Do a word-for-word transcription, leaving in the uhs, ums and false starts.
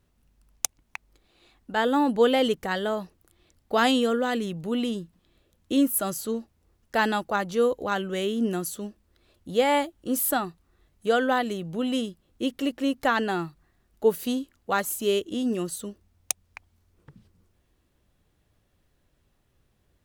Balɔ́ bólɛ́ likalɔ́ kwáyin ɔ́lúa libúli ínsɔ́nsú kana kwajó walwɛ́yí nɔ́sú. Yɛ́ ínsɔ́ yɔ́lúa libúli íklíklí kana kofí wasie ínyɔ́sú.